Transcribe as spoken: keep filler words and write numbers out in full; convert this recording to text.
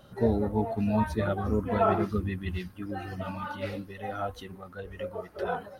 ko ubu ku munsi habarurwa ibirego bibiri by'ubujura mu gihe mbere hakirwaga ibirego bitanu